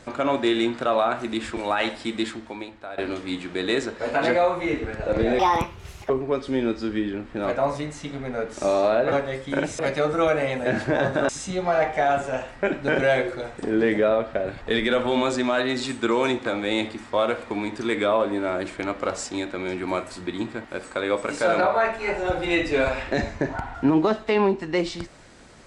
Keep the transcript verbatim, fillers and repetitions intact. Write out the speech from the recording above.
no canal dele, entra lá e deixa um like e deixa um comentário no vídeo, beleza? Vai estar tá legal o vídeo, vai estar tá bem legal, né? Ficou com quantos minutos o vídeo no final? Vai dar uns vinte e cinco minutos. Olha. Olha aqui, vai ter o drone ainda. Em cima da casa do branco. Legal, cara. Ele gravou umas imagens de drone também aqui fora. Ficou muito legal ali na... A gente foi na pracinha também, onde o Marcos brinca. Vai ficar legal pra caramba. Só dá uma quinta no vídeo. Não gostei muito desse...